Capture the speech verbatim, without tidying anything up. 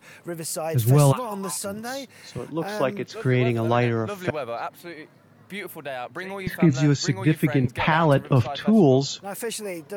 Riverside as well Festival on the Sunday. So it looks um, like it's creating weather, a lighter effect. Lovely weather, absolutely beautiful day out. Bring all your family, gives you a significant palette of tools. Now, officially,